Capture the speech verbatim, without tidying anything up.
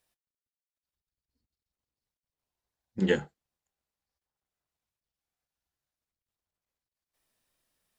Ya.